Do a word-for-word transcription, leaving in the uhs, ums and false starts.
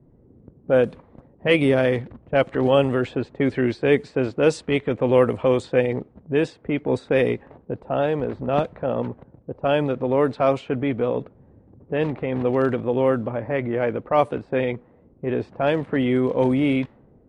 But Haggai chapter one, verses two through six says, Thus speaketh the Lord of hosts, saying, This people say, The time is not come, the time that the Lord's house should be built. Then came the word of the Lord by Haggai the prophet, saying, It is time for you, O ye,